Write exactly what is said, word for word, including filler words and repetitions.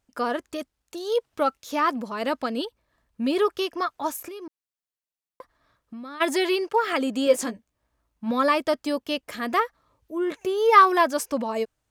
घर त्यति प्रख्यात भएर पनि मेरो केकमा असली मार्जरिन पो हालिदिएछन्। मलाई त त्यो केक खाँदा उल्टी आउला जस्तो भयो।